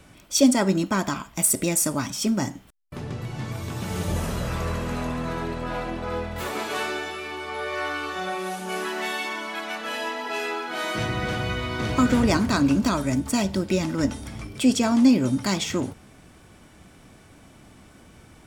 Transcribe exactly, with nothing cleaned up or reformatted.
现在为您报道 S B S 晚新闻。澳洲两党领导人再度辩论，聚焦内容概述。